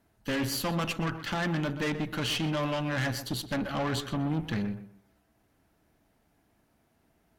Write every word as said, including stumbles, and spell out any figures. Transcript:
There is so much more time in a day because she no longer has to spend hours commuting.